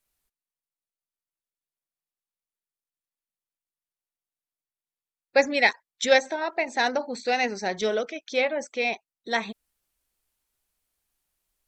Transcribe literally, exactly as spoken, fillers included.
Pues mira, yo estaba pensando justo en eso, o sea, yo lo que quiero es que la